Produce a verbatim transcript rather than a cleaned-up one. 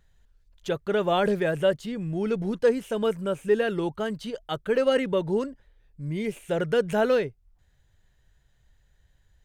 चक्रवाढ व्याजाची मूलभूतही समज नसलेल्या लोकांची आकडेवारी बघून मी सर्दच झालोय.